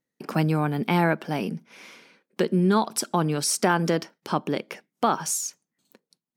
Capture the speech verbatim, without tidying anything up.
when you're on an aeroplane, but not on your standard public bus.